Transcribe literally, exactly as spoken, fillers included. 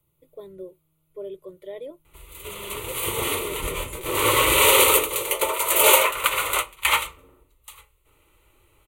cuando, por el contrario, el enemigo tiene que